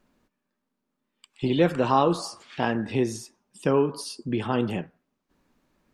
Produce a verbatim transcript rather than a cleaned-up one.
He left the house and his thoughts behind him.